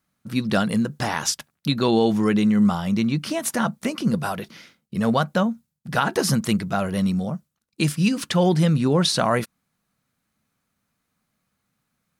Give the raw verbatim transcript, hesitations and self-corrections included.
you've done in the past. You go over it in your mind, and you can't stop thinking about it. You know what, though? God doesn't think about it anymore. If you've told him you're sorry,